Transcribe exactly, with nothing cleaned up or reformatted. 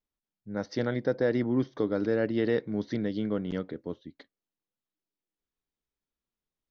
Nazionalitateari buruzko galderari ere muzin egingo nioke pozik.